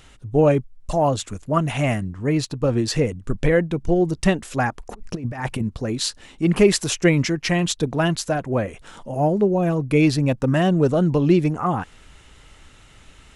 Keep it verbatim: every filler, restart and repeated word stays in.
The boy paused with one hand raised above his head, prepared to pull the tent flap quickly back in place in case the stranger chanced to glance that way, all the while gazing at the man with unbelieving eyes.